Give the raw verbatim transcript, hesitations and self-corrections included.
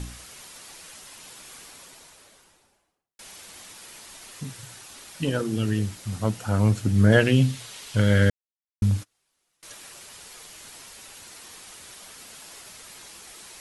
يلا بينا نحط حيوان في دماغي. آه،